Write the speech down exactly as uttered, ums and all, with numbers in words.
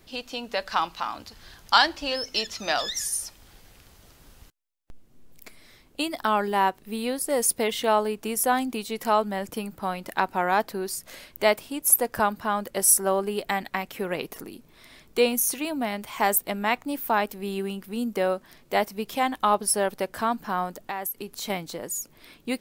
heating the compound until it melts. In our lab, we use a specially designed digital melting point apparatus that heats the compound slowly and accurately. The instrument has a magnified viewing window that we can observe the compound as it changes. You